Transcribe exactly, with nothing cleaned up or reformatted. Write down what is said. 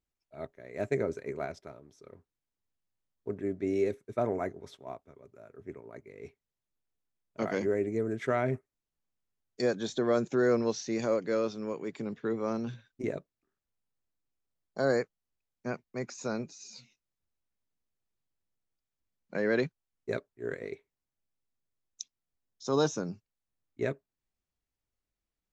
Okay, I think I was A last time. So what do B? If if I don't like it, we'll swap. How about that? Or if you don't like A. All right, Okay. you ready to give it a try? Yeah, just to run through and we'll see how it goes and what we can improve on. Yep. All right. That makes sense. Are you ready? Yep, you're A. So listen, Yep.